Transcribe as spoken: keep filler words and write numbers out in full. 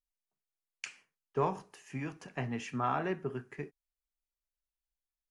Dort führt eine schmale Brücke